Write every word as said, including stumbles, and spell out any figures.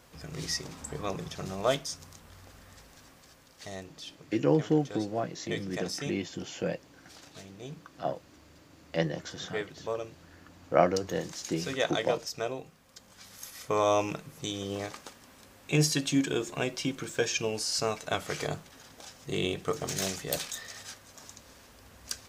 You can really see very well. Let me turn on the lights. And it also provides him with a place to sweat out and exercise at the bottom, rather than staying. So yeah, I got this medal from the Institute of I T Professionals South Africa, the programming Olympiad.